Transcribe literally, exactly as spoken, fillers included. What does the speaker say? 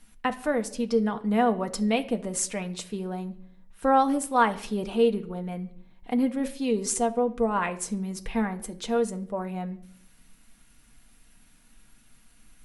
At first he did not know what to make of this strange feeling, for all his life he had hated women, and had refused several brides whom his parents had chosen for him.